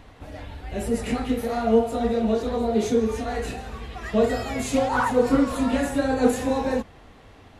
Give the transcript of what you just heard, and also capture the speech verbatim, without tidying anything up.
Es ist kackegal, Hauptsache wir haben heute noch mal eine schöne Zeit. Heute Abend schon, als wir fünfzehn Gäste als Vorband.